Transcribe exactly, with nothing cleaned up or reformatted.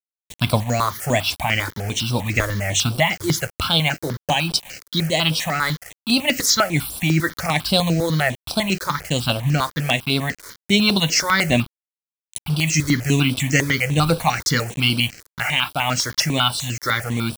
like a raw, fresh pineapple, which is what we got in there. So that is the pineapple bite. Give that a try. Even if it's not your favorite cocktail in the world, and I have plenty of cocktails that have not been my favorite, being able to try them gives you the ability to then make another cocktail with maybe a half ounce or two ounces of dry vermouth,